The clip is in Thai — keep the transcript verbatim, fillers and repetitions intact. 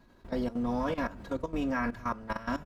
แต่อย่างน้อยอ่ะเธอก็มีงานทำนะ